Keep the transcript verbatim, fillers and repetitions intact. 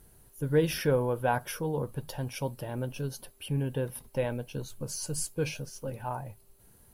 The ratio of actual or potential damages to punitive damages was suspiciously high.